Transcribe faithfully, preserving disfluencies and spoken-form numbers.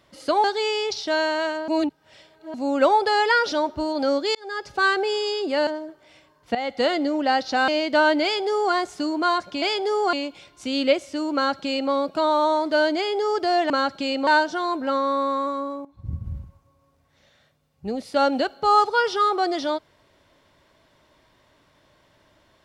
sont riches. Nous voulons de l'argent pour nourrir notre famille. Faites-nous l'achat et donnez-nous un sou marqué. Nous, si les sous marqués manquent, donnez-nous de l'argent blanc. Nous sommes de pauvres gens, bonnes gens.